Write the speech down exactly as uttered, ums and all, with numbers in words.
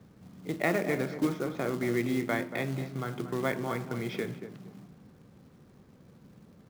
It added that the school's website will be ready by end this month to provide more information.